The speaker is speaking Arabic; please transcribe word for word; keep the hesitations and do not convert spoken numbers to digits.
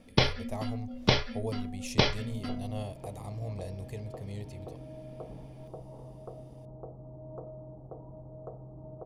بتاعهم هو اللي بيشدني ان انا ادعمهم، لانه كلمة كوميونتي